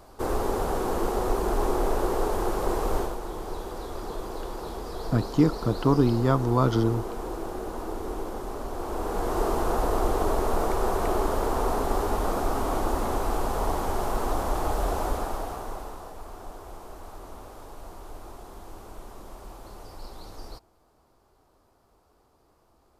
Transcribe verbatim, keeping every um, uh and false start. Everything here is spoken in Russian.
А тех, которые я вложил.